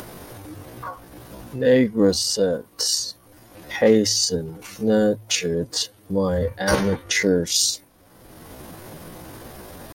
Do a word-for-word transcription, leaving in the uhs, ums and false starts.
Negressets hasten nurtured my amateurs.